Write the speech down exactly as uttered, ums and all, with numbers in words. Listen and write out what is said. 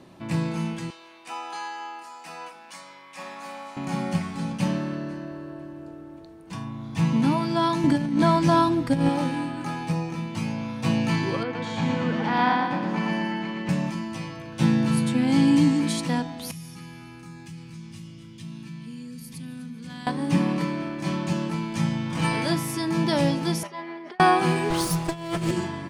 No longer, no longer what you ask. Strange steps, heels turn black. The cinders, the cinders stay.